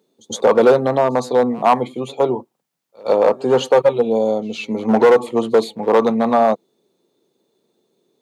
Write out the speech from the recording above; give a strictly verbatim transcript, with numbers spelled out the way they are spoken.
مستقبليا إن أنا مثلًا أعمل فلوس حلوة، آآ أبتدي أشتغل مش مش مجرد فلوس بس، مجرد إن أنا